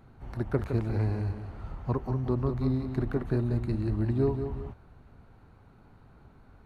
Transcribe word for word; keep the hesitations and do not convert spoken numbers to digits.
cricket खेल रहे हैं और उन दोनों की क्रिकेट खेलने की ये वीडियो